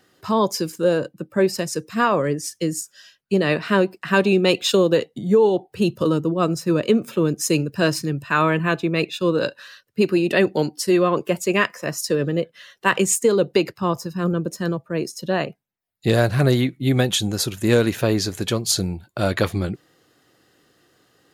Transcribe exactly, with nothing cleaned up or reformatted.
part of the, the process of power is, is you know, how how do you make sure that your people are the ones who are influencing the person in power, and how do you make sure that the people you don't want to aren't getting access to him? And it that is still a big part of how Number ten operates today. Yeah, and Hannah, you, you mentioned the sort of the early phase of the Johnson uh, government.